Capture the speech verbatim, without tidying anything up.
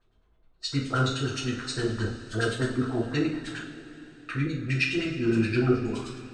C'est un succès, un appel de compter, puis duché de Genevois.